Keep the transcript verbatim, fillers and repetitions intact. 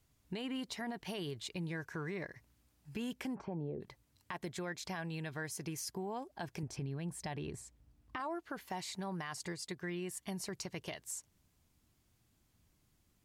Maybe turn a page in your career. Be continued at the Georgetown University School of Continuing Studies. Our professional master's degrees and certificates